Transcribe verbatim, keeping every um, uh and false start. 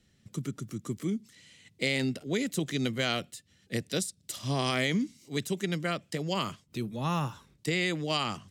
kupu kupu kupu. And we're talking about, at this time, we're talking about te wā. Te wā. Te wā.